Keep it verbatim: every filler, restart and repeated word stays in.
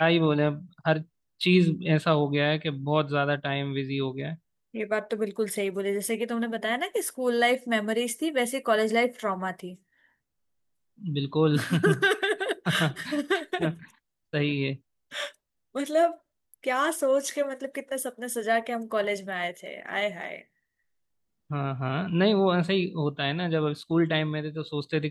क्या ही बोले अब, हर चीज ऐसा हो गया है कि बहुत ज्यादा टाइम बिजी हो गया है। ये बात तो बिल्कुल सही बोले, जैसे कि तुमने बताया ना कि स्कूल लाइफ मेमोरीज थी, वैसे कॉलेज लाइफ ट्रॉमा थी। बिल्कुल। सही है। मतलब क्या सोच के, मतलब कितने सपने सजा के हम कॉलेज में आए थे, आए हाय। हाँ हाँ, नहीं वो ऐसा ही होता है ना, जब स्कूल टाइम में थे तो सोचते थे